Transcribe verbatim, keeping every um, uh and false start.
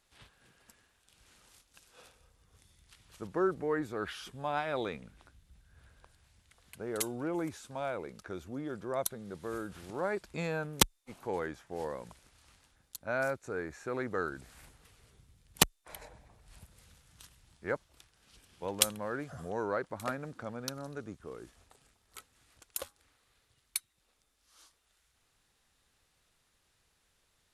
The bird boys are smiling. They are really smiling because we are dropping the birds right in decoys for them. That's a silly bird. Yep. Well done, Marty. More right behind them coming in on the decoys.